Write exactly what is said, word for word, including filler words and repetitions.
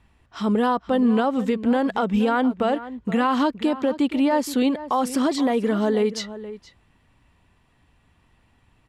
हमरा अपन नव विपणन अभियान पर ग्राहक के प्रतिक्रिया सुनि असहज लागि रहल अछि।